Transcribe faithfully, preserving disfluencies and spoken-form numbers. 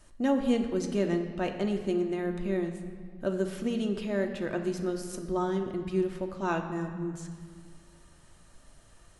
No hint was given, by anything in their appearance, of the fleeting character of these most sublime and beautiful cloud mountains.